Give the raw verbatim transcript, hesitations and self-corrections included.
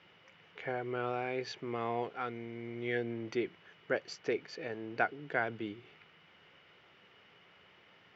Caramelized Maui Onion Dip Breadsticks and Dak Galbi